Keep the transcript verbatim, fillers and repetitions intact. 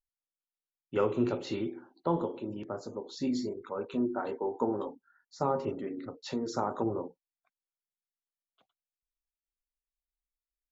有見及此，當局建議八十六 C 線改經大埔公路、沙田段及青沙公路